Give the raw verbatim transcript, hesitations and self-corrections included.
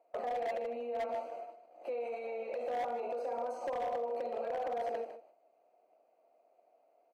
calidad de vida, que el tratamiento sea más corto, que el número de colaciones